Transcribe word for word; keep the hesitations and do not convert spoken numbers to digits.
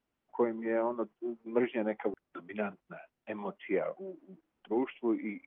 kojim je ono mržnja neka dominantna emocija u društvu i